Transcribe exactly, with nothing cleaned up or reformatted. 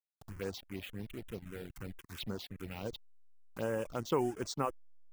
investigation into it, and they tend to dismiss and deny it. Uh, and so it's not